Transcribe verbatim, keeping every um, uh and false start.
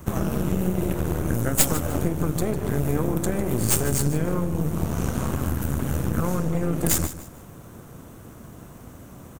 And that's what people did in the old days. There's no, no one knew this